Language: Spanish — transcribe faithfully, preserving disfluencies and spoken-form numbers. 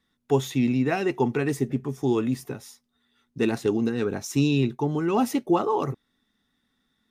posibilidad de comprar ese tipo de futbolistas de la segunda de Brasil, como lo hace Ecuador.